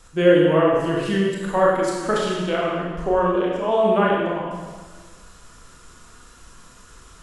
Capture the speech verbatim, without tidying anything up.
There you are with your huge carcass crushing down your poor legs all night long.